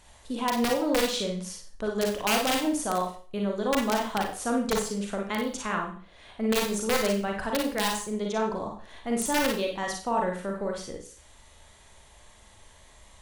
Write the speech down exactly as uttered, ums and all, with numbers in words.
He had no relations, but lived all by himself in a little mud hut some distance from any town, and made his living by cutting grass in the jungle and selling it as fodder for horses.